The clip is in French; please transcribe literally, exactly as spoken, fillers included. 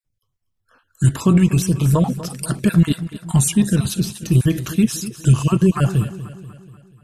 Le produit de cette vente a permis ensuite à la société vectrice de redémarrer.